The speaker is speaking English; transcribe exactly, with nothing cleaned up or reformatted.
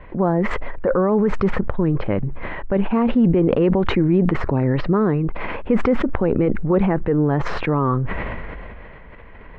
was, the Earl was disappointed, but had he been able to read the squire's mind, his disappointment would have been less strong.